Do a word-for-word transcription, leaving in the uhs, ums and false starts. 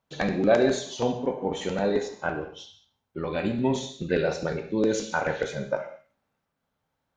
angulares son proporcionales a los logaritmos de las magnitudes a representar.